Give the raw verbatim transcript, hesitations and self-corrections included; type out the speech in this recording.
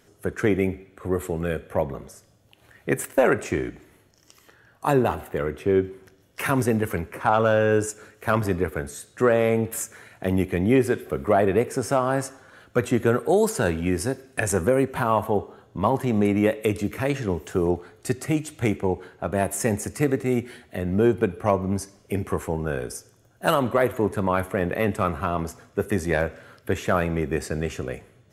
for treating peripheral nerve problems. It's TheraTube. I love TheraTube. Comes in different colors, comes in different strengths, and you can use it for graded exercise, but you can also use it as a very powerful multimedia educational tool to teach people about sensitivity and movement problems in peripheral nerves. And I'm grateful to my friend Anton Harms, the physio, for showing me this initially.